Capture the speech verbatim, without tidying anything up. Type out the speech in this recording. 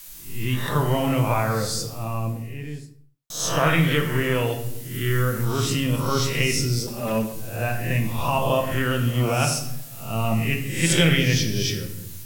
the coronavirus. Um, it is starting to get real here, and we're seeing the first cases of that thing pop up here in the U S Um, it, it's going to be an issue this year.